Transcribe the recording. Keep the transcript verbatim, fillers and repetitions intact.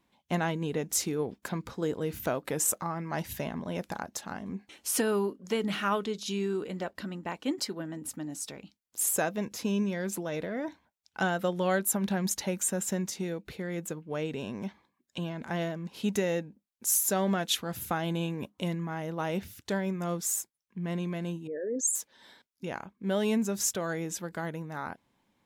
And I needed to completely focus on my family at that time. So then how did you end up coming back into women's ministry? seventeen years later, uh, the Lord sometimes takes us into periods of waiting. And I am, He did so much refining in my life during those many, many years. Yeah, millions of stories regarding that.